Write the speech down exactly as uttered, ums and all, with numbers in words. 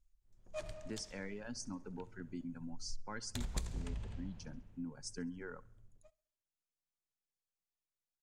This area is notable for being the most sparsely populated region in Western Europe.